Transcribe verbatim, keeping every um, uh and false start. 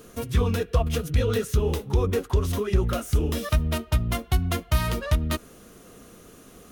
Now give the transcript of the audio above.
Дюны топчут сбил лесу, губит курскую косу.